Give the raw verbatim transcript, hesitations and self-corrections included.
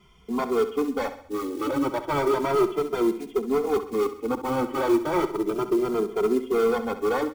más de ochenta, eh, el año pasado había más de ochenta edificios nuevos que, que no podían ser habitados porque no tenían el servicio de gas natural.